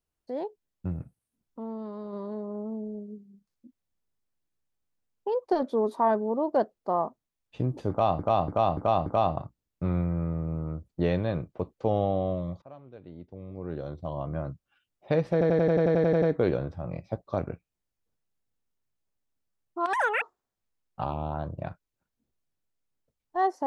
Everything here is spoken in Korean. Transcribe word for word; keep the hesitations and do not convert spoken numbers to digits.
뭐지? 음. 음, 힌트 줘. 잘 모르겠다. 힌트가, 가, 가, 가, 가, 음, 얘는 보통 사람들이 이 동물을 연상하면 회색을 연상해, 색깔을. 아, 아니야. 회색?